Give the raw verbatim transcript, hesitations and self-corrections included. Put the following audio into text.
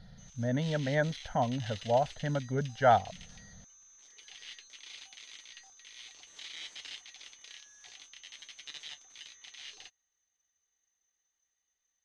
Many a man's tongue has lost him a good job.